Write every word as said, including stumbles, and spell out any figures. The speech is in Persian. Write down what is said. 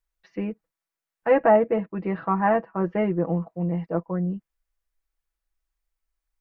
پرسید. آیا برای بهبودی خواهرت حاضری به اون خون اهدا کنی؟